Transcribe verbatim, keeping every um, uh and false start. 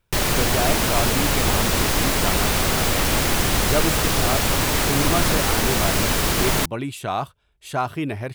بجائے قاضی کے نام سے بھی جانا جاتا ہے، جب اس کے ساتھ سورما سے آنے والی ایک بڑی شاخ شاخی نہر